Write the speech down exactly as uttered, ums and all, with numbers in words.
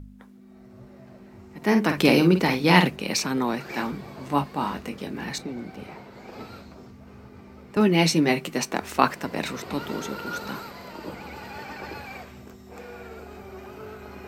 Ja tämän takia ei ole mitään järkeä sanoa, että on vapaa tekemään syntiä. Toinen esimerkki tästä fakta versus totuusjutusta.